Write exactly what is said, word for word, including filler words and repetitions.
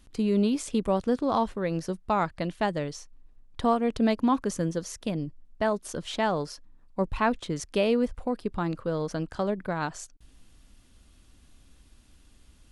To Eunice he brought little offerings of bark and feathers, taught her to make moccasins of skin, belts of shells, or pouches gay with porcupine quills and coloured grass.